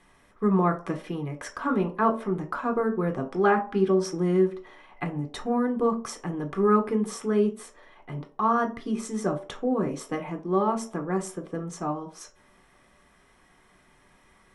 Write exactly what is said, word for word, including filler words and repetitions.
remarked the Phoenix, coming out from the cupboard where the black beetles lived, and the torn books and the broken slates and odd pieces of toys that had lost the rest of themselves.